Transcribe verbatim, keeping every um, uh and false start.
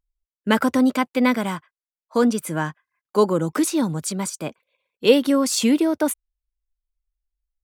誠に勝手ながら本日はごごろくじをもちまして営業終了と